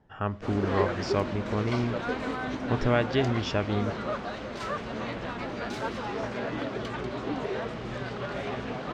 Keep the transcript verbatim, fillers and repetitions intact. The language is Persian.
هم پول را حساب می‌کنیم متوجه می‌شویم